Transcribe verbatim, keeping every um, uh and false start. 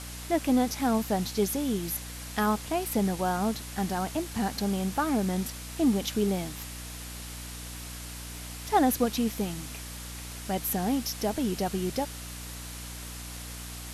Looking at health and disease, our place in the world and our impact on the environment in which we live. Tell us what you think. Website w w w